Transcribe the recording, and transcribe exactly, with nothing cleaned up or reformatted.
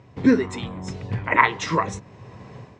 abilities, and I trust